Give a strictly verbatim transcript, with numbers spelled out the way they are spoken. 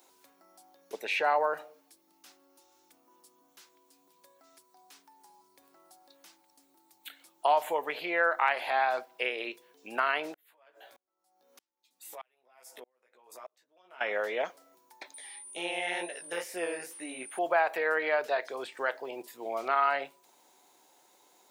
with a shower. Off over here, I have a nine foot sliding glass door that goes out to the lanai area. And this is the pool bath area that goes directly into the lanai.